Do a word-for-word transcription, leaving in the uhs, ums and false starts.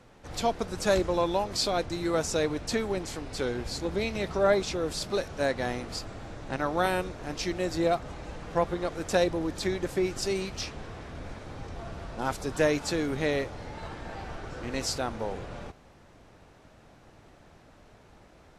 Top of the table alongside the U S A with two wins from two. Slovenia, Croatia have split their games, and Iran and Tunisia propping up the table with two defeats each after day two here in Istanbul.